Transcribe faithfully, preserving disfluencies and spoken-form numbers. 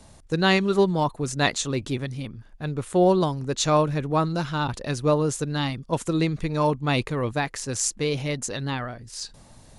The name Little Mock was naturally given him, and before long the child had won the heart as well as the name of the limping old maker of axes, spearheads and arrows.